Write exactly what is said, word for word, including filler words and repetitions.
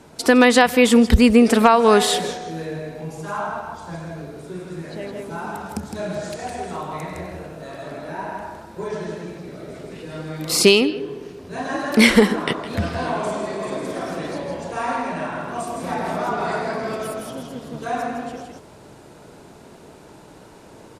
Também já fez um pedido de intervalo hoje. Sim.